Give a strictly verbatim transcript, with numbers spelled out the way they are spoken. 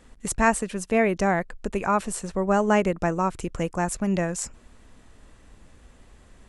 This passage was very dark, but the offices were well lighted by lofty plate-glass windows.